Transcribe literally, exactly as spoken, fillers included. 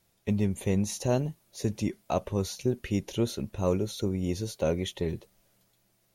In den Fenstern sind die Apostel Petrus und Paulus sowie Jesus dargestellt.